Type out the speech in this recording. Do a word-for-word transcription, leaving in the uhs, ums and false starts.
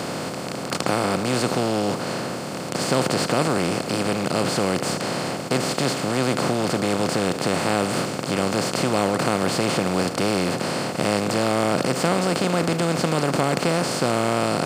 uh, musical self-discovery, even, of sorts. It's just really cool to be able to, to have, you know, this two-hour conversation with Dave. And uh, it sounds like he might be doing some other podcasts. Uh,